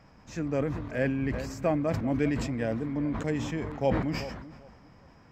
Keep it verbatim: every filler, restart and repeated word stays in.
Şıldar'ın elli iki standart modeli için geldim. Bunun kayışı kopmuş.